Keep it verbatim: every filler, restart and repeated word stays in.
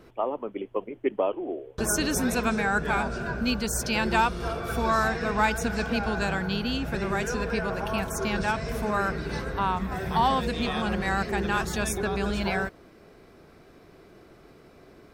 salah memilih pemimpin baru. The citizens of America need to stand up for the rights of the people that are needy, for the rights of the people that can't stand up, for um, all of the people in America, not just the billionaires.